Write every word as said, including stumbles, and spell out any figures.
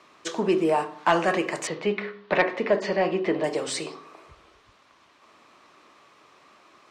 eskubidea aldarrikatzetik praktikatzera egiten da jauzi.